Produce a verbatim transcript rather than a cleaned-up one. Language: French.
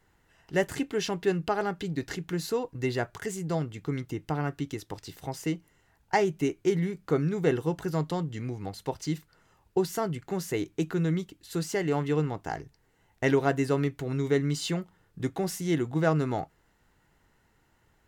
La triple championne paralympique de triple saut, déjà présidente du comité paralympique et sportif français, a été élue comme nouvelle représentante du mouvement sportif au sein du Conseil économique, social et environnemental. Elle aura désormais pour nouvelle mission de conseiller le gouvernement